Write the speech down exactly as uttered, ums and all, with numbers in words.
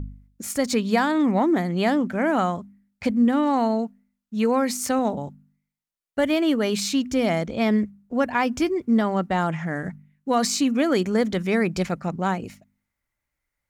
such a young woman, young girl, could know your soul. But anyway, she did. And what I didn't know about her, well, she really lived a very difficult life.